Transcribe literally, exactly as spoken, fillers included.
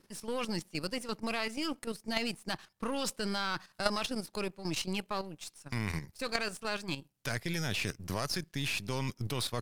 сложности. Вот эти вот морозилки установить на, просто на машину скорой помощи не получится. Mm. Все гораздо сложнее. Так или иначе, двадцать тысяч дон, доз вакцины